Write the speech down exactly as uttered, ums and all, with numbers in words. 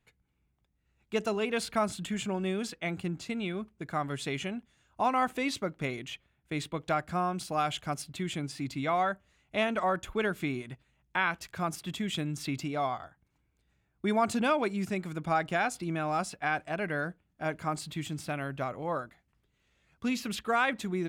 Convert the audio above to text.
Get the latest constitutional news and continue the conversation on our Facebook page, facebook.com slash constitutionctr, and our Twitter feed, at constitutionctr. We want to know what you think of the podcast. Email us at editor at constitutioncenter dot org. Please subscribe to